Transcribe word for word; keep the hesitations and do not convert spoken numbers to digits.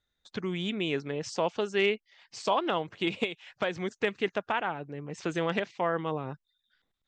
construir mesmo, é só fazer. Só não, porque faz muito tempo que ele tá parado, né? Mas fazer uma reforma lá.